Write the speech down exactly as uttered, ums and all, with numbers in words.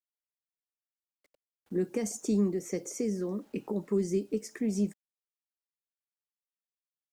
Le casting de cette saison est composé exclusivement